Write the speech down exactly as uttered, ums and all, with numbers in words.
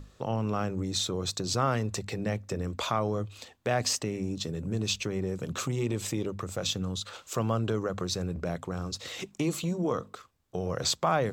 online resource designed to connect and empower backstage and administrative and creative theater professionals from underrepresented backgrounds. If you work or aspire